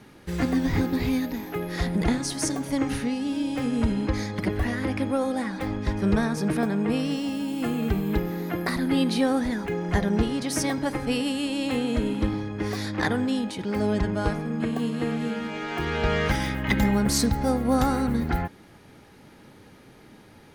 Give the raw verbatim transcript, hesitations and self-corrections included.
I never held my hand out and asked for something free, like a pride I could roll out for miles in front of me. I don't need your help, I don't need your sympathy, I don't need you to lower the bar for me. I know I'm superwoman,